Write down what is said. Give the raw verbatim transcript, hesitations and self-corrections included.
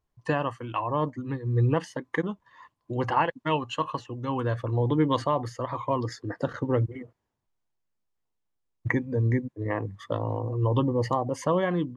تعرف الأعراض م من نَفْسك كده وتعالج بقى وتشخّص والجو ده، فالموضوع بيبقى صعب الصراحة خالص، محتاج خبرة كبيرة. جدًا، جدًا يعني، فالموضوع بيبقى صعب، بس هو يعني